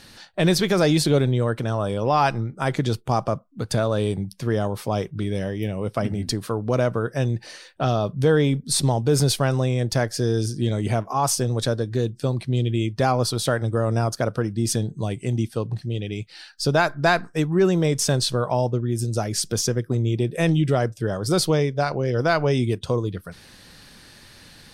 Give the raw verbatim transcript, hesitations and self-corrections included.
And it's because I used to go to New York and L A a lot, and I could just pop up to L A in three hour flight, be there, you know, if I mm-hmm. need to for whatever. And uh, very small business friendly in Texas. You know, you have Austin, which had a good film community. Dallas was starting to grow. Now it's got a pretty decent like indie film community. So that, that it really made sense for all the reasons I specifically needed. And you drive three hours this way, that way, or that way, you get totally different.